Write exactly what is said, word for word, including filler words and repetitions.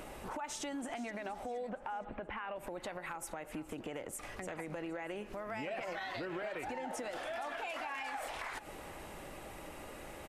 questions, and you're going to hold up the paddle for whichever housewife you think it is. Is everybody ready? We're ready. Yes, okay. We're ready. Let's get into it. Okay, guys.